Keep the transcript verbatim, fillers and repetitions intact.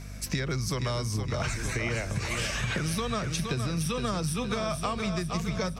Iar în zona Azuga. În zona, citez, în zona Azuga am identificat